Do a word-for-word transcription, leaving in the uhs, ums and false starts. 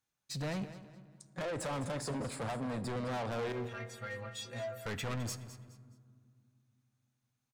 today? Hey Tom, thanks so much for having me. Doing well, how are you? Thanks very much uh, for joining us.